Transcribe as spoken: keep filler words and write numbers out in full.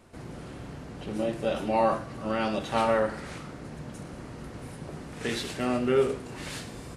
to make that mark around the tire piece of conduit.